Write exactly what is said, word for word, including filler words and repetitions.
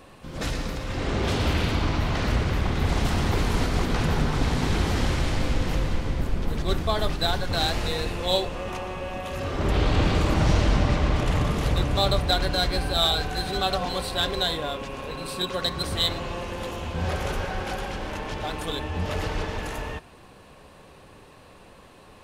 The good part of that attack is oh. The good part of that attack is uh, it doesn't matter how much stamina you have, it will still protect the same. Thankfully.